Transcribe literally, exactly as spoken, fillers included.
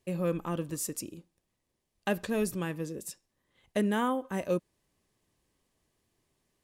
a home out of the city. I've closed my visit, and now I open